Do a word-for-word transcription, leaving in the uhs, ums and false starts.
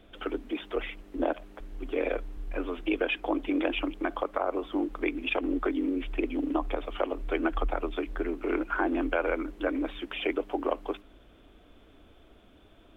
fölött biztos, mert ugye ez az éves kontingens, amit meghatározunk, végül is a Munkaügyi Minisztériumnak ez a feladat, hogy meghatározza, hogy körülbelül hány emberre lenne szükség a foglalkoztatásra.